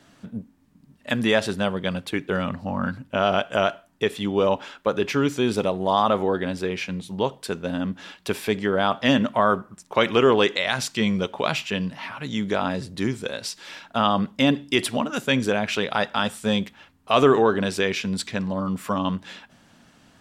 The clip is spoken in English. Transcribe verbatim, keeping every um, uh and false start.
M D S is never going to toot their own horn, uh, uh, if you will. But the truth is that a lot of organizations look to them to figure out and are quite literally asking the question, how do you guys do this? Um, and it's one of the things that actually I, I think other organizations can learn from.